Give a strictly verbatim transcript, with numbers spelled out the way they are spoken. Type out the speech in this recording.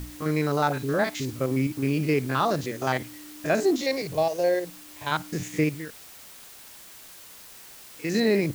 going in a lot of directions, but we, we need to acknowledge it. Like, doesn't Jimmy Butler have to figure... Isn't it